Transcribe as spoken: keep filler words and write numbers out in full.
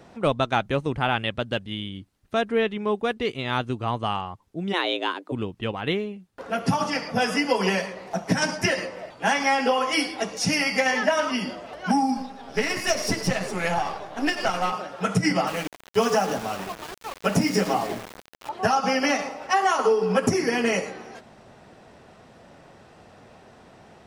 တော်ဘက်ကပြောဆိုထားတာနဲ့ပတ်သက်ပြီး Federal Democratic အင်အားစုခေါင်းဆောင်ဦးမြအေးကအခုလိုပြောပါတယ်။နှစ်ထောင်ချင်းဖွဲ့စည်းပုံရဲ့အခန်းတစ်နိုင်ငံတော်၏အခြေခံရမည်မူလေးဆယ့်ရှစ်ချက်ဆိုတဲ့ဟာအနှစ်သာရမထိပါနဲ့ပြောကြပြန်ပါလေမထိကြပါဘူးဒါပေမဲ့အဲ့ဒါကိုမထိပဲနဲ့